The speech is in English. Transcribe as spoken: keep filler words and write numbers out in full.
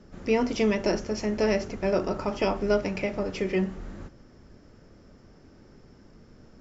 Beyond teaching methods the centre has developed a culture of love and care for the children